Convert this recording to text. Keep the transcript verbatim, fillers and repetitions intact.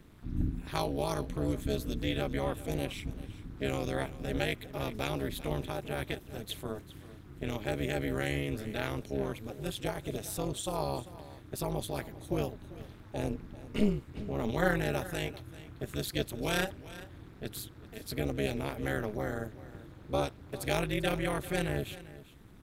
how waterproof is the D W R finish. You know, they they make a Boundary Storm Top jacket that's for, you know, heavy, heavy rains and downpours, but this jacket is so soft, it's almost like a quilt. And when I'm wearing it, I think if this gets wet, it's it's going to be a nightmare to wear. But it's got a D W R finish,